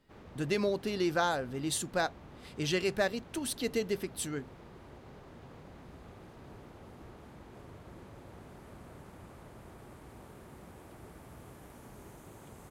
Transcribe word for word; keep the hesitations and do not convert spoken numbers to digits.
de démonter les valves et les soupapes, et j'ai réparé tout ce qui était défectueux.